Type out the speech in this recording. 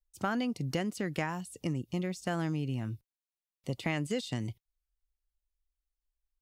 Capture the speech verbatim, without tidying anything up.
responding to denser gas in the interstellar medium. The transition